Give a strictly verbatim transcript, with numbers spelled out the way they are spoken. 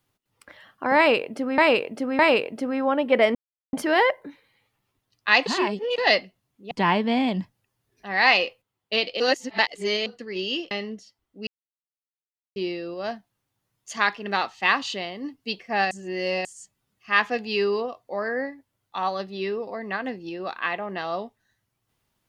All right. Do we right? Do we right? Do we want to get into it? I think we should. Yeah. Dive in. All right. It is episode three, and we do talking about fashion because this half of you, or all of you, or none of you, I don't know,